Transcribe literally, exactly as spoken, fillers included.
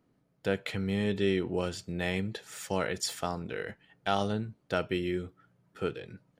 The community was named for its founder, Allen W. Purdin.